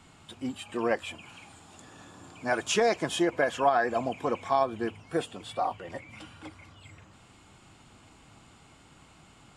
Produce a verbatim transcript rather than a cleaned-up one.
to each direction. Now to check and see if that's right, I'm going to put a positive piston stop in it.